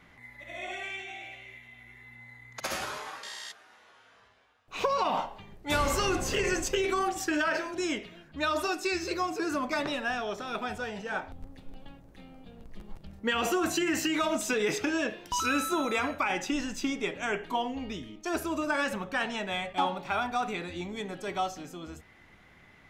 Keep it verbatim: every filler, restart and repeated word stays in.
嚯！秒速七十七公尺啊，兄弟！秒速七十七公尺是什么概念？来，我稍微换算一下。 秒速七十七公尺，也就是时速两百七十七点二公里。这个速度大概是什么概念呢？哎，我们台湾高铁的营运的最高时速是